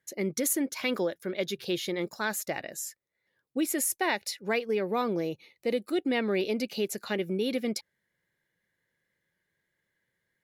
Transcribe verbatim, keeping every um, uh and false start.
and disentangle it from education and class status. We suspect, rightly or wrongly, that a good memory indicates a kind of native intelligence